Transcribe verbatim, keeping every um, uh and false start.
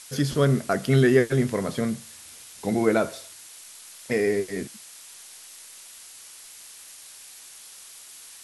preciso en a quién le llega la información con Google Ads. Eh,